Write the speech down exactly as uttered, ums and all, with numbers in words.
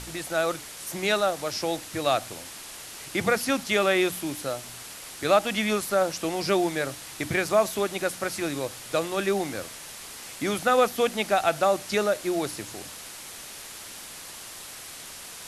написано, смело вошел к Пилату и просил тело Иисуса. Пилат удивился, что он уже умер, и, призвав сотника, спросил его, давно ли умер. И, узнав от сотника, отдал тело Иосифу.